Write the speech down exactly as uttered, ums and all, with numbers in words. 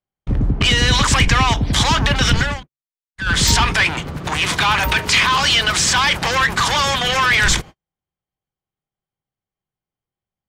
It looks like they're all plugged into the neural or something. We've got a battalion of cyborg clone warriors